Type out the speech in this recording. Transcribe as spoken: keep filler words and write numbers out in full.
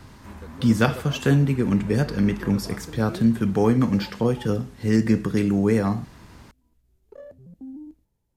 Die Sachverständige und Wertermittlungsexpertin für Bäume und Sträucher, Helge Breloer